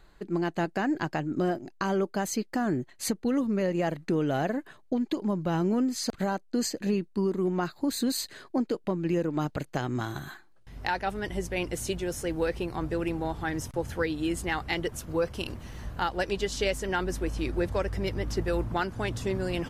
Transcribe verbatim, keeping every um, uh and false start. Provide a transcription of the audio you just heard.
mengatakan akan mengalokasikan sepuluh miliar dolar untuk membangun seratus ribu rumah khusus untuk pembeli rumah pertama. Our government has been assiduously working on building more homes for three years now, and it's working. Uh, let me just share some numbers with you. We've got a commitment to build one point two million